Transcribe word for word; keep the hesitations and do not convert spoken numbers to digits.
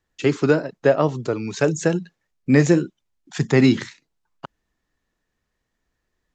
شايفه ده ده افضل مسلسل نزل في التاريخ.